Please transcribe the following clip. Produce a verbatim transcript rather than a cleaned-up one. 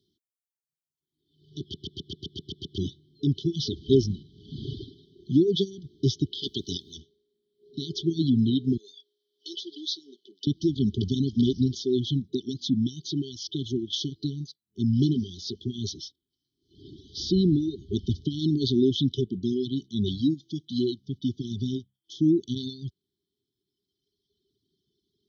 Impressive, isn't it? Your job is to keep it that way. That's why you need more. Introducing the predictive and preventive maintenance solution that lets you maximize scheduled shutdowns and minimize surprises. See more with the fine resolution capability in the U fifty-eight fifty-five A True I R